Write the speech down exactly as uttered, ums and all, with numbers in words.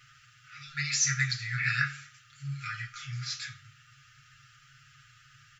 How many siblings do you have? Who are you close to?